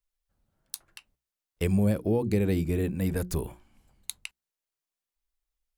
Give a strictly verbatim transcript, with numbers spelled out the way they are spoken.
Ĩmwe wongerere igĩrĩ na ithatũ.